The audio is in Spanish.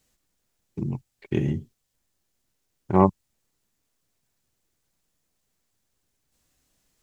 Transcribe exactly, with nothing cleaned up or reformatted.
Ok. No,